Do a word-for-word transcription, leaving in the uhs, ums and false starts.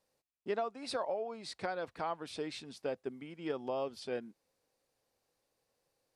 You know, these are always kind of conversations that the media loves, and